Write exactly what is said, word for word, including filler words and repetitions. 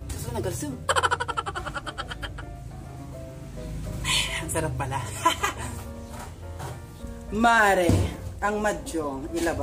Gusto ko nag-alsum. Sarap pala. Mare, ang madyong ilabas.